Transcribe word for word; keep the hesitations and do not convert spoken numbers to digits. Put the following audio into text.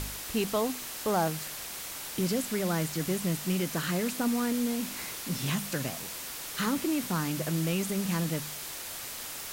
People love. You just realized your business needed to hire someone yesterday. How can you find amazing candidates